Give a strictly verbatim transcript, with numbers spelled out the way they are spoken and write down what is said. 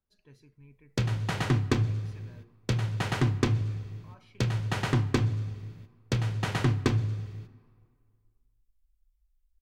designated X L L. Partially